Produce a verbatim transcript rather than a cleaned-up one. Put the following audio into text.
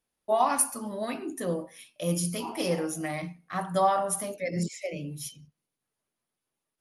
Gosto muito, é de temperos, né. Adoro os temperos diferente.